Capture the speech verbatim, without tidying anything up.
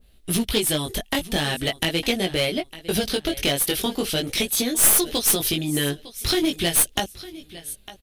vous présente À table avec Annabelle, votre podcast francophone chrétien cent pour cent féminin. Prenez place à...